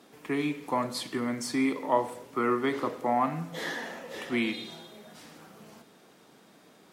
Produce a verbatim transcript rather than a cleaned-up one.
Tree constituency of Berwick-upon-Tweed.